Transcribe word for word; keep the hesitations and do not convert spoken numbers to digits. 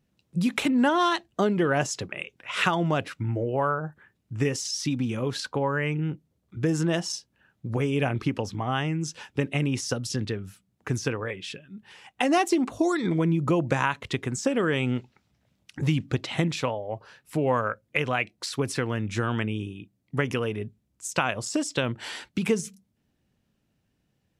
You cannot underestimate how much more this C B O scoring business weighed on people's minds than any substantive consideration. And that's important when you go back to considering the potential for a like Switzerland, Germany regulated style system, because